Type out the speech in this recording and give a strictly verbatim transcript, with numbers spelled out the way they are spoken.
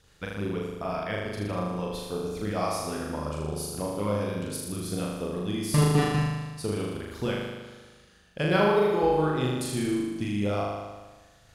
with uh, amplitude envelopes for the three oscillator modules. And I'll go ahead and just loosen up the release so we don't get a click. And now we're going to go over into the uh,